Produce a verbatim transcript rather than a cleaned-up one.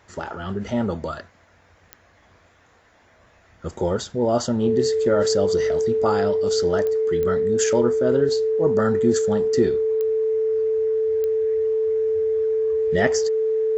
flat rounded handle butt. Of course, we'll also need to secure ourselves a healthy pile of select pre-burnt goose shoulder feathers or burned goose flank too. Next,